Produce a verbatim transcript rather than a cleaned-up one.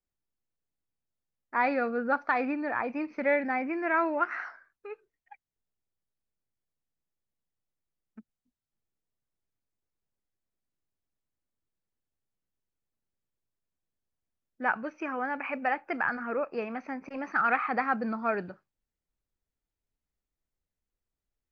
ايوه بالظبط، عايزين عايزين سريرنا، عايزين نروح. لا بصي، هو انا بحب ارتب، انا هروح يعني مثلا سي مثلا اروح دهب النهارده.